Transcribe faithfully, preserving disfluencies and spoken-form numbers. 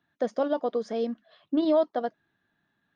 olla koduseim, nii ootavad